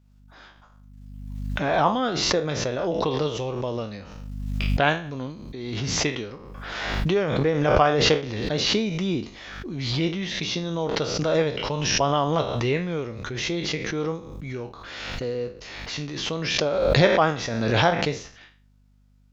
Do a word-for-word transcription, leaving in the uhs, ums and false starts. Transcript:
E, ama işte mesela okulda zorbalanıyor. Ben bunu e, hissediyorum. Diyorum ki benimle paylaşabilir. Yani şey değil. yedi yüz kişinin ortasında evet konuş bana anlat diyemiyorum. Köşeye çekiyorum. Yok. E, şimdi sonuçta hep aynı senaryo. Herkes